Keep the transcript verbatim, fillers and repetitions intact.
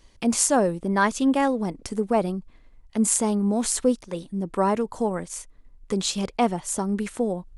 And so the nightingale went to the wedding and sang more sweetly in the bridal chorus than she had ever sung before.